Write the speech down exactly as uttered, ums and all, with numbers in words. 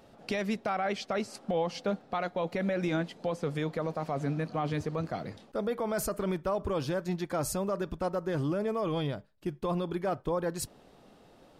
que evitará estar exposta para qualquer meliante que possa ver o que ela está fazendo dentro de uma agência bancária. Também começa a tramitar o projeto de indicação da deputada Derlânia Noronha, que torna obrigatória a dispensa